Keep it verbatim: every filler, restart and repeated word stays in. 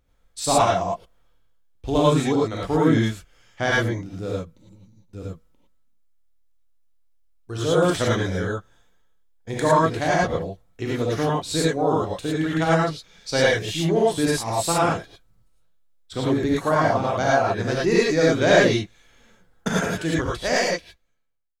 psyop. Pelosi wouldn't approve having the the reserves come in there and guard the Capitol, even though Trump said word, what, two, three times, saying, if she wants this, I'll sign it. It's going to be a big crowd, not a bad idea. And they did it the other day to protect